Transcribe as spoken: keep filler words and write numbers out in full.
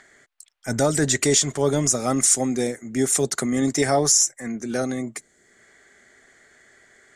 Adult education programs are run from the Beaufort Community House and Learning